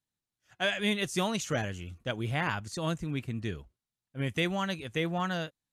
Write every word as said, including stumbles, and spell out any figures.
I mean, it's the only strategy that we have. It's the only thing we can do. I mean, if they want to, if they want to